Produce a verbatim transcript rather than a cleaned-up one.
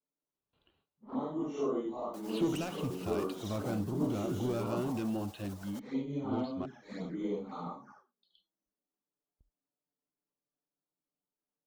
Zur gleichen Zeit war sein Bruder Guerin de Montaigu Großmeister.